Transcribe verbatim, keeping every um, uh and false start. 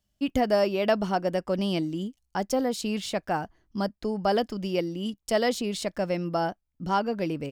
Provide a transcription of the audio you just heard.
ಪೀಠದ ಎಡಭಾಗದ ಕೊನೆಯಲ್ಲಿ ಅಚಲಶೀರ್ಷಕ ಮತ್ತು ಬಲತುದಿಯಲ್ಲಿ ಚಲಶೀರ್ಷಕವೆಂಬ ಭಾಗಗಳಿವೆ.